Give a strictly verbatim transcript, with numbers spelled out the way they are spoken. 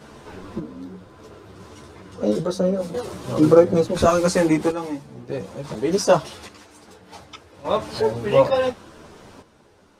Ay, iba sa'yo. Yung brightness mo sa akin kasi dito lang eh. Hindi, ito, bilis ah. Oh, pili ka lang.